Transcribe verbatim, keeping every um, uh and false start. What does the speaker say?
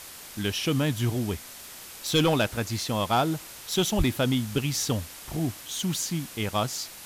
Le chemin du rouet. Selon la tradition orale, ce sont les familles Brisson, Proulx, Soucy et Rosse